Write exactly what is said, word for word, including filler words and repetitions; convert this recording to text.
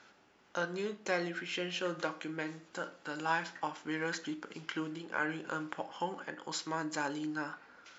A new television show documented the lives of various people including Irene Ng Phek Hoong and Osman Zailani